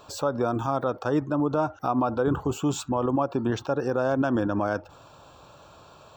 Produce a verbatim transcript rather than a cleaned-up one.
ساید آنها را تایید نموده، اما در این خصوص معلومات بیشتر ارائه نمی نماید.